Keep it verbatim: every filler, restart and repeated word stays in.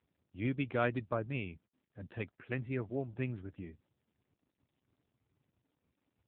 You be guided by me, and take plenty of warm things with you.